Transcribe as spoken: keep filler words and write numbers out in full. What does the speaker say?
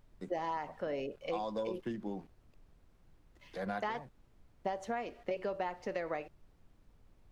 Exactly. All it, those it, people, they're not that, there. That's right. They go back to their regular